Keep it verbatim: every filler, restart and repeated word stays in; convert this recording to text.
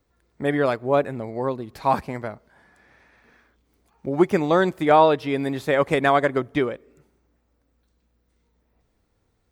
Maybe you're like, what in the world are you talking about? Well, we can learn theology and then just say, okay, now I got to go do it.